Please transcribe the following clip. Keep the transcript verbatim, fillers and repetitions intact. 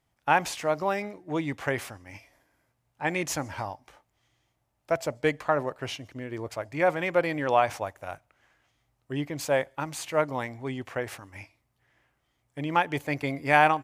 I'm struggling. Will you pray for me? I need some help. That's a big part of what Christian community looks like. Do you have anybody in your life like that? Where you can say, I'm struggling. Will you pray for me? And you might be thinking, yeah, I don't